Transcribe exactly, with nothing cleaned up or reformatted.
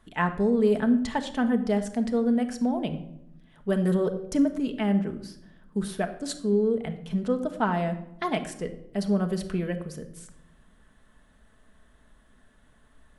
The apple lay untouched on her desk until the next morning, when little Timothy Andrews, who swept the school and kindled the fire, annexed it as one of his prerequisites.